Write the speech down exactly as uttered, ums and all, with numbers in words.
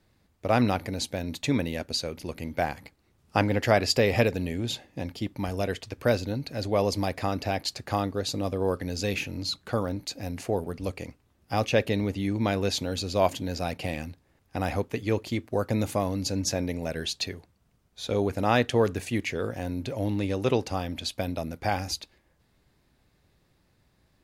But I'm not going to spend too many episodes looking back. I'm going to try to stay ahead of the news and keep my letters to the President, as well as my contacts to Congress and other organizations, current and forward-looking. I'll check in with you, my listeners, as often as I can, and I hope that you'll keep working the phones and sending letters too. So with an eye toward the future and only a little time to spend on the past,